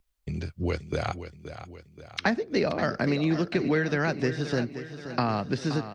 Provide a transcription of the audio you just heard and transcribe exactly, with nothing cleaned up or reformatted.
with that with that with that I think they are. I mean, you look at where they're at. This is a uh this is a